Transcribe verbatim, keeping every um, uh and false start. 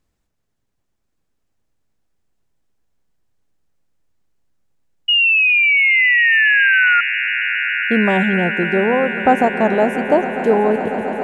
Imagínate, yo para sacar las citas, yo voy